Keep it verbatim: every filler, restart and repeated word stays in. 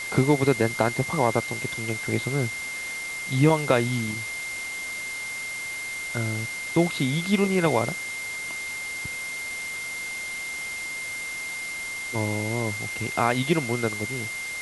그거보다 내, 나한테 확 와닿았던 게 동양 쪽에서는 이왕과 이, 어, 너 혹시 이기룬이라고 알아? 어, 오케이. 아, 이기룬 모른다는 거지?